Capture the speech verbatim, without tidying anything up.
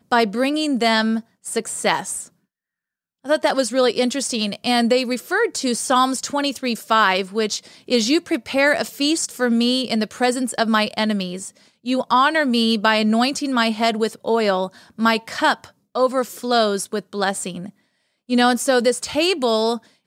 by bringing them success. I thought that was really interesting. And they referred to Psalms twenty-three five, which is, you prepare a feast for me in the presence of my enemies. You honor me by anointing my head with oil. My cup overflows with blessing. You know, and so this table